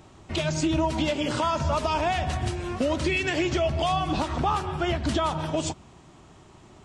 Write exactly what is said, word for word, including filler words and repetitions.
कैसीरों की यही खास अदा है, होती नहीं जो कौम हक बात पे यकजा उस